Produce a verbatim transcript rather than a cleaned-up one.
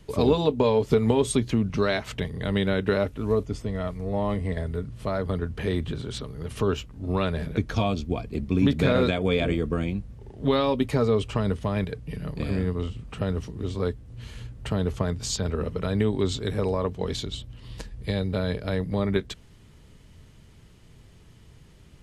A little of both, and mostly through drafting. I mean, I drafted, wrote this thing out in longhand at five hundred pages or something, the first run at it. Because what? It bleeds because, better that way out of your brain? Well, because I was trying to find it, you know. Yeah. I mean, it was trying to, it was like trying to find the center of it. I knew it was, it had a lot of voices, and I, I wanted it to